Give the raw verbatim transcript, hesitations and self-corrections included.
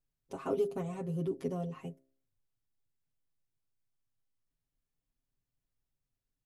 حاولي اقنعيها بهدوء كده ولا حاجة.